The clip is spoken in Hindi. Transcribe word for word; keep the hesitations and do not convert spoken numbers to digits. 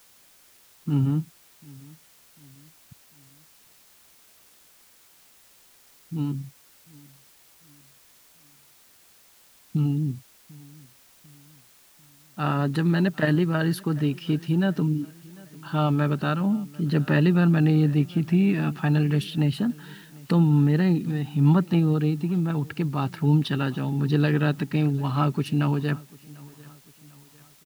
हुँ, हुँ। हुँ। हुँ। अ, जब मैंने पहली बार इसको देखी थी ना तो हाँ, मैं बता रहा हूँ कि जब पहली बार मैंने ये देखी थी अ, फाइनल डेस्टिनेशन, तो मेरा हि हिम्मत नहीं हो रही थी कि मैं उठ के बाथरूम चला जाऊँ। मुझे लग रहा था कहीं वहाँ कुछ ना हो जाए।